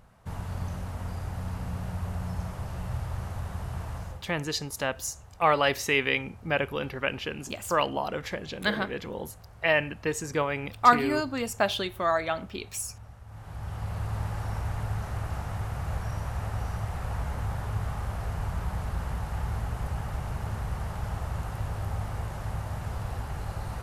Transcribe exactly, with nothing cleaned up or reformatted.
Transition steps are life-saving medical interventions yes. for a lot of transgender uh-huh. individuals. And this is going to... Arguably, especially for our young peeps.